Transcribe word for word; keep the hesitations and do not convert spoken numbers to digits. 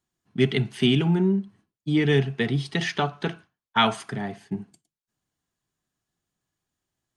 wird Empfehlungen Ihrer Berichterstatter aufgreifen.